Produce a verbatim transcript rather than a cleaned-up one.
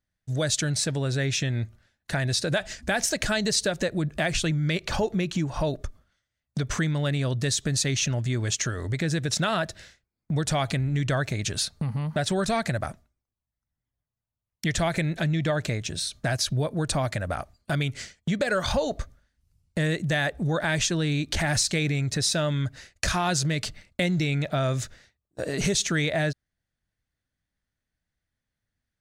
Western civilization kind of stuff. That that's the kind of stuff that would actually make hope make you hope the premillennial dispensational view is true. Because if it's not, we're talking new dark ages. Mm-hmm. That's what we're talking about. You're talking a new dark ages. That's what we're talking about. I mean, you better hope uh, that we're actually cascading to some cosmic ending of uh, history as